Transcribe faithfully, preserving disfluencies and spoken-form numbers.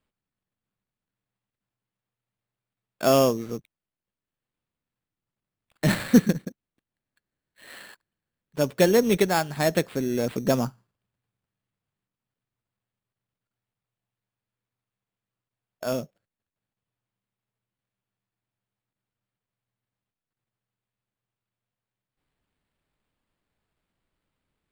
آه بالضبط. طب كلّمني كده عن حياتك في ال في الجامعة. آه.